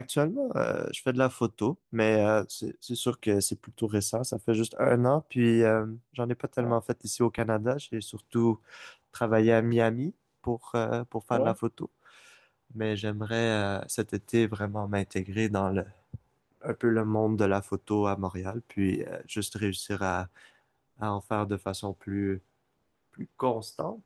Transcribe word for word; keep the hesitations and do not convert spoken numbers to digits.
Actuellement, euh, je fais de la photo, mais euh, c'est c'est sûr que c'est plutôt récent. Ça fait juste un an, puis euh, j'en ai pas tellement fait ici au Canada. J'ai surtout travaillé à Miami pour, euh, pour faire de la Ouais. photo. Mais j'aimerais euh, cet été vraiment m'intégrer dans le, un peu le monde de la photo à Montréal, puis euh, juste réussir à, à en faire de façon plus, plus constante.